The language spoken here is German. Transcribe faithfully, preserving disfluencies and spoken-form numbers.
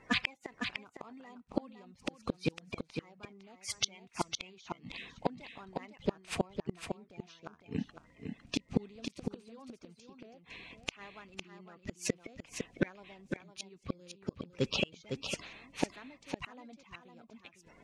Ach, gestern auf einer Online-Podiumsdiskussion der Taiwan Next Gen Foundation und der Online-Plattform Nein der Schlagen. Die Podiumsdiskussion mit dem Titel Taiwan in the Indo-Pacific, Relevance and Geopolitical Implications versammelte Parlamentarier und Experten.